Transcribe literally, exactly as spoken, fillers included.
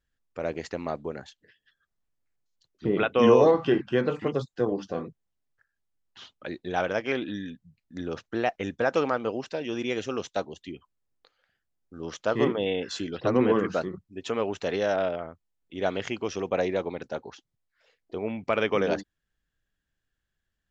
para que estén más buenas. Sí. Un plato... Y luego, ¿qué, qué otros platos te gustan? La verdad que el, los pla... el plato que más me gusta, yo diría que son los tacos, tío. Los tacos ¿Sí? me... Sí, los Están tacos me buenos, flipan. Sí. De hecho, me gustaría ir a México solo para ir a comer tacos. Tengo un par de colegas